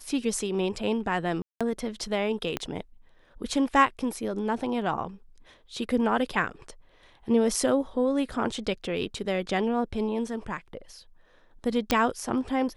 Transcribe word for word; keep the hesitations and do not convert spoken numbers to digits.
secrecy maintained by them relative to their engagement, which in fact concealed nothing at all, she could not account, and it was so wholly contradictory to their general opinions and practice, that a doubt sometimes